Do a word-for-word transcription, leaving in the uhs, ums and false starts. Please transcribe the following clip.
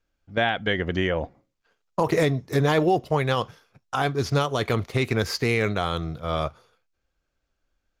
that big of a deal. Okay, and and I will point out, I'm. It's not like I'm taking a stand on uh,